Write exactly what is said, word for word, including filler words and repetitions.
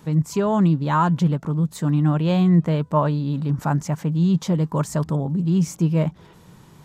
Pensioni, viaggi, le produzioni in Oriente, poi l'infanzia felice, le corse automobilistiche.